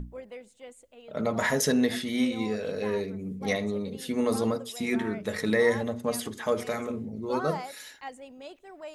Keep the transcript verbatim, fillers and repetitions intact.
where there's just a أنا بحس large إن في scale impact آه، reflects and يعني في being of منظمات the way كتير our داخلية هنا في مصر environment بتحاول is. تعمل الموضوع ده. But as they make their way